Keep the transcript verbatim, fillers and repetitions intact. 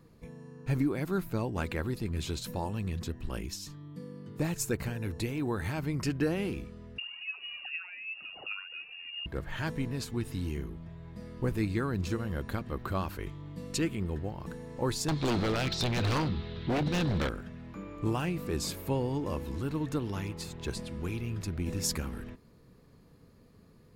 Have you ever felt like everything is just falling into place? That's the kind of day we're having today. Of happiness with you. Whether you're enjoying a cup of coffee, taking a walk, or simply relaxing at home, remember, life is full of little delights just waiting to be discovered.